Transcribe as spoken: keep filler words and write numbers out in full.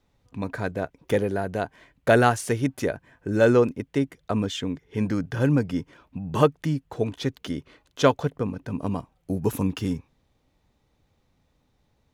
ꯃꯈꯥꯗ ꯀꯦꯔꯂꯥꯗ ꯀꯂꯥ ꯁꯥꯍꯤꯇ꯭ꯌ, ꯂꯂꯣꯟ ꯏꯇꯤꯛ ꯑꯃꯁꯨꯡ ꯍꯤꯟꯗꯨ ꯙꯔꯃꯒꯤ ꯚꯛꯇꯤ ꯈꯣꯡꯆꯠꯀꯤ ꯆꯥꯎꯈꯠꯄ ꯃꯇꯝ ꯑꯃ ꯎꯕ ꯐꯪꯈꯤ꯫